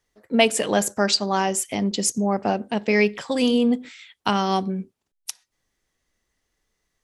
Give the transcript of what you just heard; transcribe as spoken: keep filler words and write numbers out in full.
makes it less personalized and just more of a, a very clean, um,